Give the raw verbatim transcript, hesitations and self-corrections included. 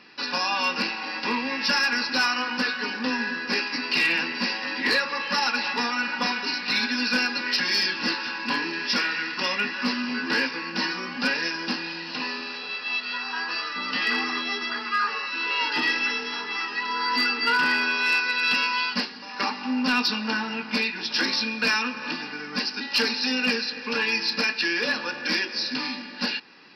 Moonshiners gotta make a move if you can. Everybody's running from the skeeters and the triggers. Moonshiners running from the revenue man. Cottonmouths and alligators chasing down a figure. It's the chasingest place that you ever did see.